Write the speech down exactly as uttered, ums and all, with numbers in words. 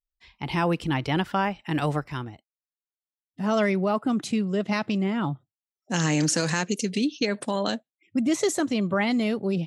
and how we can identify and overcome it. Valerie, welcome to Live Happy Now. I am so happy to be here, Paula. This is something brand new. We